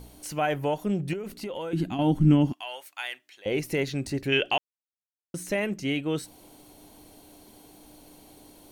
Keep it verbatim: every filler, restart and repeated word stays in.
zwei Wochen dürft ihr euch auch noch auf einen PlayStation-Titel aus San Diego